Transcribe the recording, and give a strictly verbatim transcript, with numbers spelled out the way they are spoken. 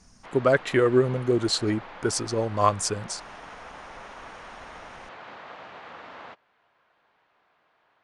Go back to your room and go to sleep. This is all nonsense.